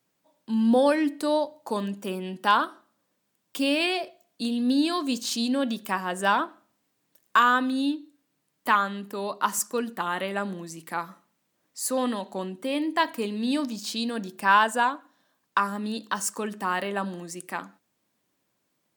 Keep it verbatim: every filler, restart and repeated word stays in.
molto contenta che il mio vicino di casa ami tanto ascoltare la musica. Sono contenta che il mio vicino di casa ami ascoltare la musica.